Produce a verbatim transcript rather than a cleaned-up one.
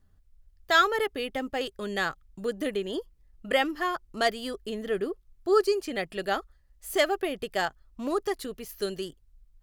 తామర పీఠంపై ఉన్న బుద్ధుడిని బ్రహ్మ మరియు ఇంద్రుడు పూజించినట్లుగా శవపేటిక మూత చూపిస్తుంది.